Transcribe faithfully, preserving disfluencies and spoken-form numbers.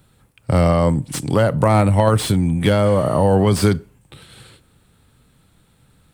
um, let Bryan Harsin go, or was it